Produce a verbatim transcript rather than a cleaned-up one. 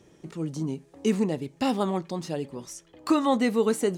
pour le dîner. Et vous n'avez pas vraiment le temps de faire les courses. Commandez vos recettes